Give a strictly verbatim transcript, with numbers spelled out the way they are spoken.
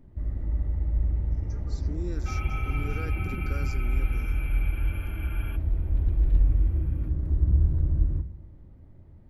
СМЕРШ, умирать приказа не было.